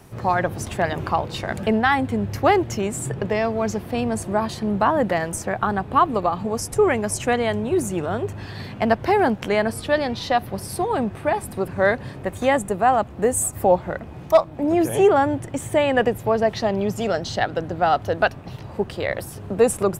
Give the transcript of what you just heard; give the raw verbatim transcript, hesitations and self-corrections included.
part of Australian culture. In the nineteen twenties, there was a famous Russian ballet dancer, Anna Pavlova, who was touring Australia and New Zealand, and apparently an Australian chef was so impressed with her that he has developed this for her. Well, New okay. Zealand is saying that it was actually a New Zealand chef that developed it, but who cares? This looks